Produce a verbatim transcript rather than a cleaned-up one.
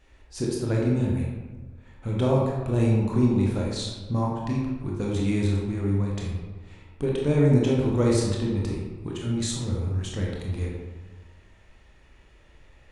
sits the lady near me, her dark, plain, queenly face marked deep with those years of weary waiting, but bearing the gentle grace and dignity which only sorrow and restraint can give.